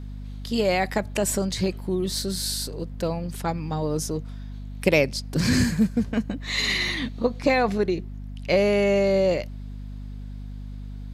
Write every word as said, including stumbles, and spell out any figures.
que é a captação de recursos, o tão famoso crédito. O Calvary é...